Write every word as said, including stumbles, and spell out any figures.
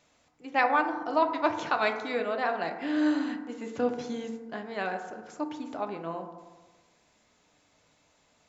It's like one a lot of people cut my queue, you know, then I'm like this is so pissed I mean I was so so pissed off, you know.